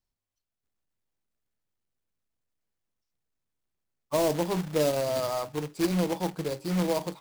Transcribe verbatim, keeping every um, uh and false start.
اه باخد آه، بروتين وباخد كرياتين وباخد